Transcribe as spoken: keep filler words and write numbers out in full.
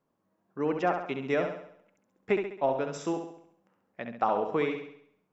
Rojak India Pig Organ Soup and Tau Huay